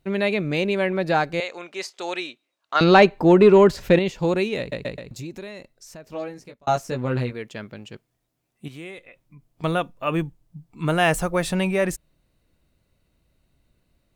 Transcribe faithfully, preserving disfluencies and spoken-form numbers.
में main event में जाके उनकी story unlike Cody Rhodes finish हो रही है, जीत रहे हैं सेथ रॉलिंस के पास से वर्ल्ड हेवीवेट चैंपियनशिप। ये मतलब अभी मतलब ऐसा क्वेश्चन है कि यार